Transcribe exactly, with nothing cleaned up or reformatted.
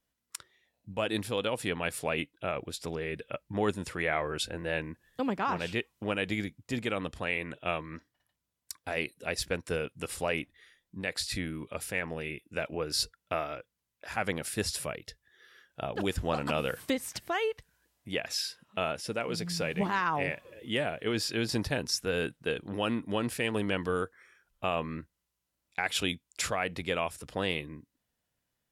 But in Philadelphia, my flight uh, was delayed uh, more than three hours, and then oh my gosh, when I did when I did did get on the plane, um, I I spent the the flight next to a family that was uh, having a fist fight uh, with one another. Fist fight? Yes. Uh, so that was exciting. Wow. Uh, yeah, it was it was intense. The the one one family member um, actually tried to get off the plane